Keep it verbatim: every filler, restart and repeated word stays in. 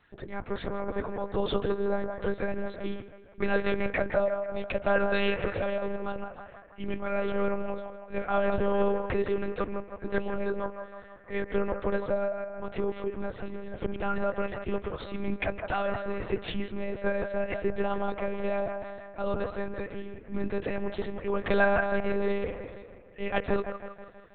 Tenía aproximadamente como dos o tres años y vino a me encantaba, me encantaba de rezar a mi hermana. Y mi hermana y yo éramos, ahora yo crecí en un entorno de mujeres, ¿no? Eh, pero no por ese motivo fui una feminidad por el estilo, pero sí me encantaba ese, ese chisme, ese, ese, ese drama que había adolescente y me entretenía muchísimo, igual que la de, de, de H dos.